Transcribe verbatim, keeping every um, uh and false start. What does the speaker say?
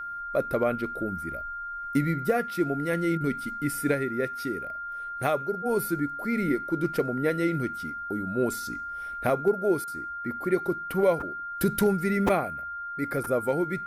batabanje kumvira. Ibi byaciye mu myanya y'intoki Isiraheli ya kera ntabwo rwose bikwiriye kuduca mu myanya y'intoki uyu munsi. Ntabwo rwose bikwiriye ko tubaho tutumvira Imana bikazavaho